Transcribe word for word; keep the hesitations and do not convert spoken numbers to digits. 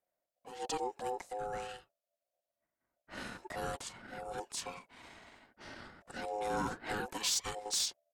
We didn't blink through it. God, I want to. I know how this ends.